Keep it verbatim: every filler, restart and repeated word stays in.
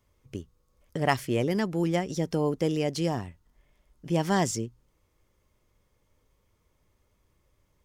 Γράφει Έλενα Μπούλια για το o.gr. Διαβάζει